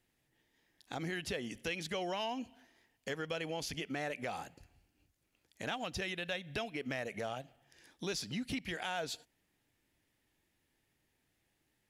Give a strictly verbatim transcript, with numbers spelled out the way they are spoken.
I'm here to tell you, things go wrong, everybody wants to get mad at God. And I want to tell you today, don't get mad at God. Listen, you keep your eyes